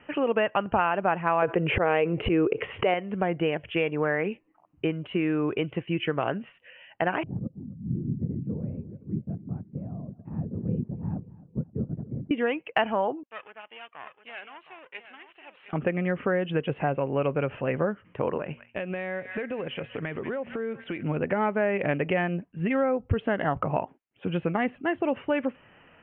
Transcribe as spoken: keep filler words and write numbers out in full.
a little bit on the pod about how I've been trying to extend my damp January into into future months, and I drink at home, but without the alcohol. Yeah, and also it's nice to have something in your fridge that just has a little bit of flavor. Totally. And they're they're delicious. They're made with real fruit, sweetened with agave, and again, zero percent alcohol. So just a nice nice little flavor